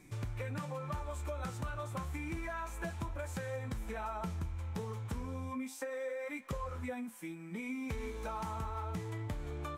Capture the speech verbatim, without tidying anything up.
Que no volvamos con las manos vacías de tu presencia, por tu misericordia infinita.